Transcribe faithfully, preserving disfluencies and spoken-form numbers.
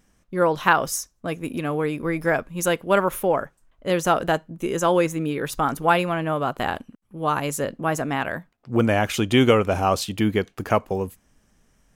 your old house, like the, you know, where you where you grew up? He's like, whatever for. There's a, that is always the immediate response. Why do you want to know about that? Why is it? Why does that matter? When they actually do go to the house, you do get the couple of